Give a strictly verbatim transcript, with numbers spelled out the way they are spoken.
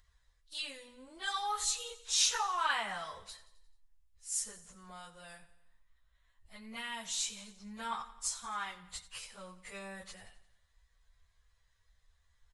"You naughty child," said the mother. And now she had not time to kill Gerda.